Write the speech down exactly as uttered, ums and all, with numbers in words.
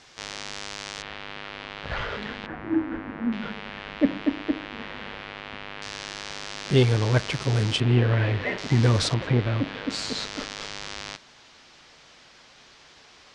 Being an electrical engineer, I know something about this.